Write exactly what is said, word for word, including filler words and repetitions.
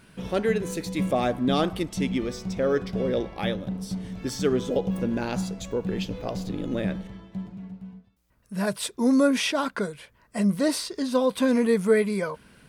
one hundred sixty-five non-contiguous territorial islands. This is a result of the mass expropriation of Palestinian land. That's Umar Shakir, and this is Alternative Radio.